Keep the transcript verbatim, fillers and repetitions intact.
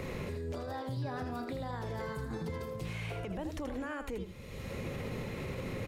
todavía no aclara. E bentornate